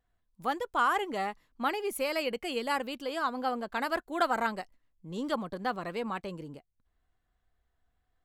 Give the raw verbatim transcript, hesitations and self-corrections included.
வந்து பாருங்க, மனைவி சேலை எடுக்க எல்லார் வீட்லயும் அவங்கவங்க கணவர் கூட வர்றாங்க. நீங்க மட்டும் தான் வரவே மாட்டேங்கிறீங்க.